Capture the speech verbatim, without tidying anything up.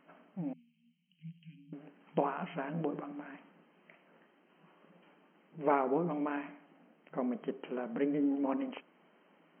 tỏa sáng bụi bằng mai, vào bụi bằng mai, còn mình dịch là bringing morning.